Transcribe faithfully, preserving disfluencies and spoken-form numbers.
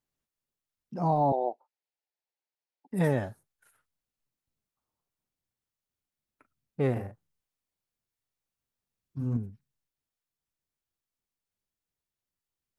ああ、ええ、ええ、うん。